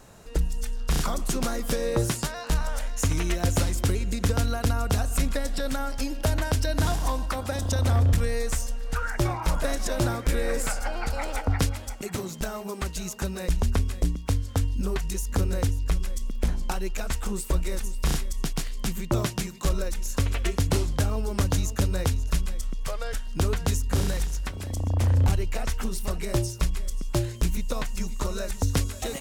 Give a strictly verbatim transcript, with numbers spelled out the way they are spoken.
Come to my face. See as I spray the dollar now, that's intentional, international, unconventional grace. Conventional grace. It goes down when my G's connect. No disconnect. I the catch cruise forget. If you talk, you collect. It goes down when my G's connect. No disconnect. I the catch cruise forget. If you talk, you collect.